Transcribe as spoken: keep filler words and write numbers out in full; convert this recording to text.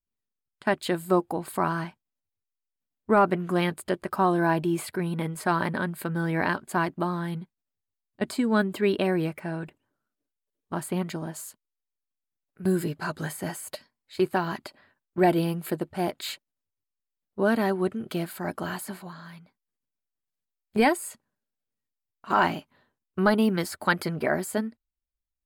Touch of vocal fry. Robin glanced at the caller I D screen and saw an unfamiliar outside line. A two one three area code. Los Angeles. Movie publicist, she thought, readying for the pitch. What I wouldn't give for a glass of wine. Yes? Hi, my name is Quentin Garrison.